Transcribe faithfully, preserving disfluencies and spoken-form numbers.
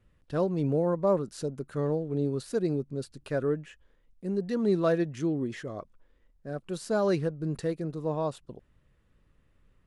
"Tell me more about it," said the colonel when he was sitting with Mister Ketteredge in the dimly lighted jewelry shop, after Sally had been taken to the hospital.